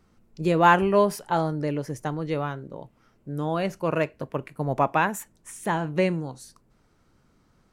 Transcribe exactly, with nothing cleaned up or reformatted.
llevarlos a donde los estamos llevando. No es correcto porque como papás sabemos